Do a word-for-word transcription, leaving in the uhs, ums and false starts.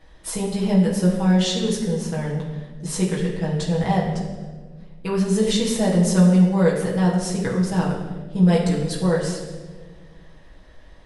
It seemed to him that so far as she was concerned, the secret had come to an end. It was as if she said in so many words that now the secret was out, he might do his worst.